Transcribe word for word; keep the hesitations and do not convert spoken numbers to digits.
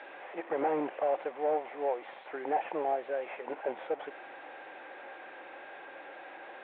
It remained part of Rolls-Royce through nationalisation and subsequent